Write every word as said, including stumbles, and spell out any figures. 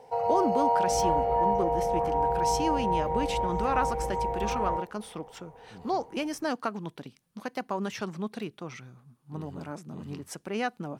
Он был красивый, он был действительно красивый, необычный. Он два раза, кстати, переживал реконструкцию. Ну, я не знаю, как внутри. Ну, хотя, по-моему, насчет внутри тоже много mm-hmm. разного mm-hmm. нелицеприятного.